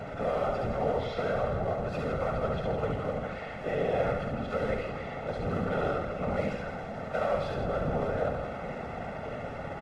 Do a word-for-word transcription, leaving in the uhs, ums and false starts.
Og til vores arbejdsgiver faktisk var det store pris på. Øh, stadigvæk, altså nu er det blevet normalt. Der er også været noget her.